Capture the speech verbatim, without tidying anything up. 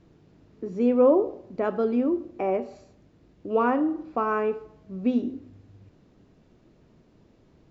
zero W S one five V